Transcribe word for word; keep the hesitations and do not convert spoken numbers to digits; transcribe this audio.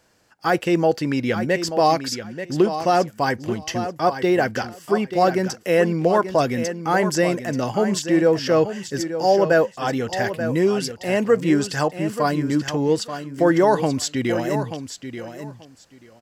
I K Multimedia Mixbox, LoopCloud five point two update. I've got free plugins and more plugins. I'm Zane, and the Home Studio Show is all about audio tech news and reviews to help you find new tools for your home studio.